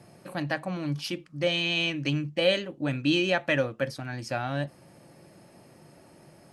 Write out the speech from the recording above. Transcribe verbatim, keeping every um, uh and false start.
Cuenta como un chip de, de Intel o Nvidia, pero personalizado